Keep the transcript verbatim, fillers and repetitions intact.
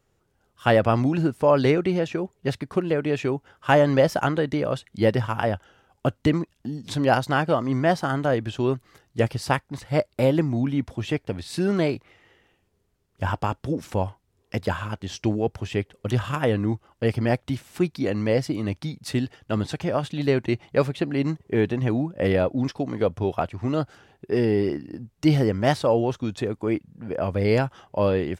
Har jeg bare mulighed for at lave det her show? Jeg skal kun lave det her show. Har jeg en masse andre idéer også? Ja, det har jeg. Og dem, som jeg har snakket om i masser af andre episoder, jeg kan sagtens have alle mulige projekter ved siden af. Jeg har bare brug for, at jeg har det store projekt, og det har jeg nu, og jeg kan mærke, at det frigiver en masse energi til, når man så kan jeg også lige lave det. Jeg var for eksempel inde øh, den her uge, er jeg ugens komiker på Radio hundrede. Øh, det havde jeg masser af overskud til at gå ind og være, og øh,